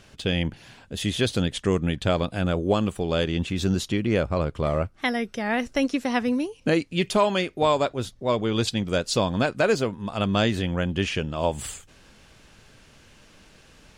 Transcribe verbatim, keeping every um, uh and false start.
team. She's just an extraordinary talent and a wonderful lady, and she's in the studio. Hello, Clara. Hello, Gareth. Thank you for having me. Now, you told me while that was while we were listening to that song, and that, that is a, an amazing rendition of